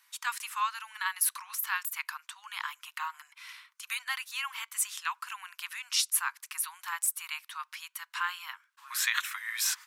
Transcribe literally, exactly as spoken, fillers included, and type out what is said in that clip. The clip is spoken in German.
nicht auf die Forderungen eines Großteils der Kantone eingegangen. Die Bündner Regierung hätte sich Lockerungen gewünscht, sagt Gesundheitsdirektor Peter Peyer. Aus Sicht von uns